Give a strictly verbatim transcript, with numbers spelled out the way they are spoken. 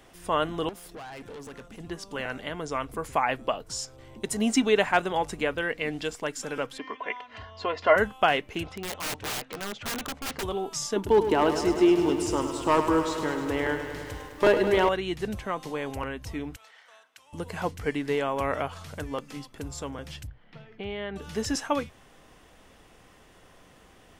fun little flag that was like a pin display on Amazon for five bucks. It's an easy way to have them all together and just like set it up super quick. So I started by painting it all black, and I was trying to go for like a little simple galaxy theme with some starbursts here and there, but in reality it didn't turn out the way I wanted it to. Look at how pretty they all are. Ugh, I love these pins so much. And this is how it